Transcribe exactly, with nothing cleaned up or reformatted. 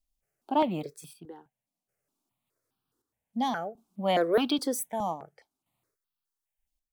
Проверьте себя. Now we are ready to start.